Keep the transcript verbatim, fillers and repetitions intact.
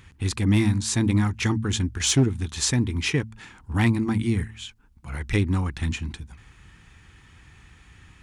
His commands sending out jumpers in pursuit of the descending ship rang in my ears, but I paid no attention to them.